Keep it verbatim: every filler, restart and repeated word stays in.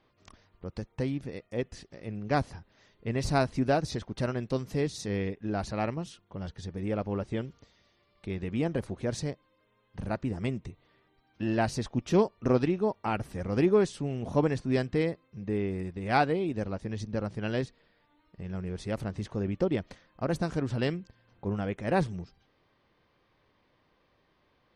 Protective Edge en Gaza. En esa ciudad se escucharon entonces eh, las alarmas con las que se pedía a la población que debían refugiarse rápidamente. Las escuchó Rodrigo Arce. Rodrigo es un joven estudiante de, de A D E y de Relaciones Internacionales en la Universidad Francisco de Vitoria. Ahora está en Jerusalén con una beca Erasmus.